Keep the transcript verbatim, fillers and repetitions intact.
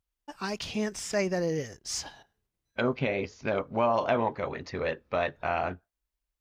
I can't say that it is. Okay, so well, I won't go into it, but uh,